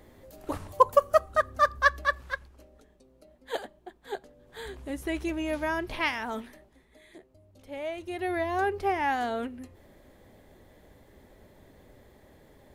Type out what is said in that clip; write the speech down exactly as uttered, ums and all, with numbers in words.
It's taking me around town. Take it around town.